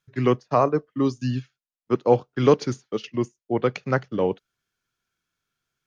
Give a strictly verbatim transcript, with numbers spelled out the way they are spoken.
Glottale Plosiv wird auch Glottisverschluss oder Knacklaut